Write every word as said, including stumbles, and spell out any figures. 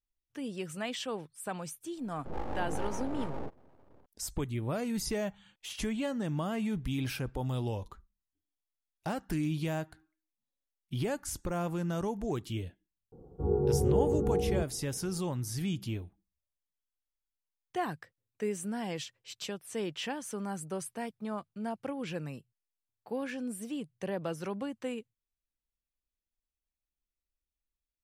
Ти їх знайшов самостійно та зрозумів. Сподіваюся, що я не маю більше помилок. А ти як? Як справи на роботі? Знову почався сезон звітів? Так, ти знаєш, що цей час у нас достатньо напружений. Кожен звіт треба зробити